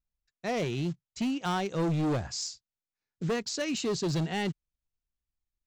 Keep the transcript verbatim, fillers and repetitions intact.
A T I O U S. Vexatious is an adjective